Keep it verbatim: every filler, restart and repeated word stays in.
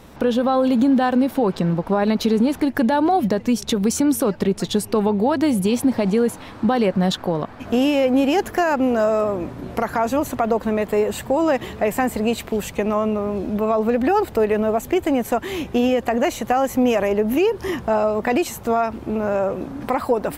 проживал легендарный Фокин. Буквально через несколько домов до тысяча восемьсот тридцать шестого года здесь находилась балетная школа. И нередко э, прохаживался под окнами этой школы Александр Сергеевич Пушкин. Он бывал влюблен в ту или иную воспитанницу, и тогда считалось мерой любви э, количество э, проходов.